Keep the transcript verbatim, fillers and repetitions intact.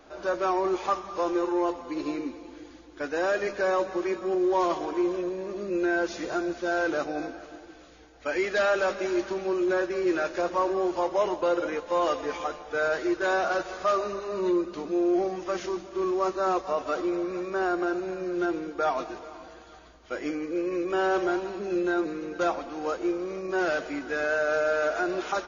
اتبعوا الحق من ربهم كذلك يضرب الله للناس أمثالهم فإذا لقيتم الذين كفروا فضرب الرقاب حتى إذا أثخنتموهم فشدوا الوثاق فإما منا بعد فإما منا بعد وإما فداء حتى